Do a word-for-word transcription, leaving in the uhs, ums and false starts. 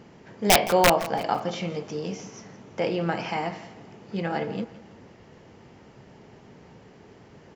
let go of like opportunities that you might have, you know what I mean?